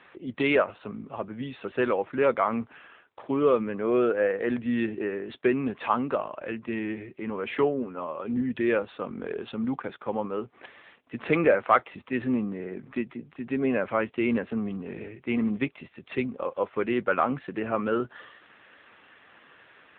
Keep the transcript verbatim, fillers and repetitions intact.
idéer, som har bevist sig selv over flere gange, krydret med noget af alle de øh, spændende tanker, alle de innovationer og nye idéer, som, øh, som Lukas kommer med. Det tænker jeg faktisk, det er sådan en, øh, det, det, det mener jeg faktisk, det er en af sådan min, øh, det er en af mine vigtigste ting at, at få det i balance, det her med